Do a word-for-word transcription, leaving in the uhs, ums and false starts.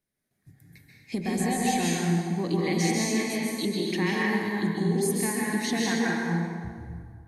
Chyba zewsząd, bo i leśna jest, i zwyczajna, i górska, i wszelaka.